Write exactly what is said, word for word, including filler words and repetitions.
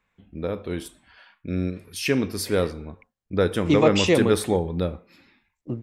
Да, то есть с чем это связано? Да, Тём, И давай, может, вообще тебе мы, слово, да.